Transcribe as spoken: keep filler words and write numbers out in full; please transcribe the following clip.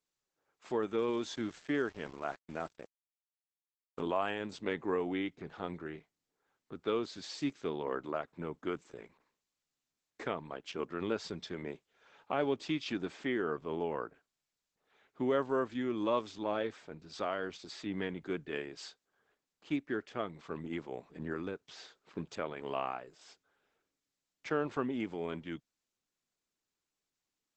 For those who fear him lack nothing. The lions may grow weak and hungry, but those who seek the Lord lack no good thing. Come, my children, listen to me. I will teach you the fear of the Lord. Whoever of you loves life and desires to see many good days, keep your tongue from evil and your lips from telling lies. Turn from evil and do